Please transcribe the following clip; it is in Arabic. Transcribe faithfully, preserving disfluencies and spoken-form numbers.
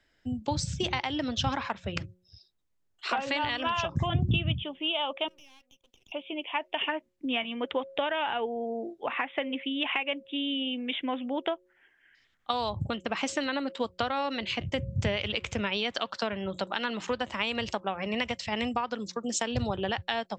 بصي اقل من شهر حرفيا، حرفيا اقل من شهر. كنتي بتشوفيه او كان تحسي انك حتى حت يعني متوتره او حاسه ان في حاجه انت مش مظبوطه؟ اه كنت بحس ان انا متوتره من حته الاجتماعيات اكتر، انه طب انا المفروض اتعامل، طب لو عينينا جت في عينين بعض المفروض نسلم ولا لا، طب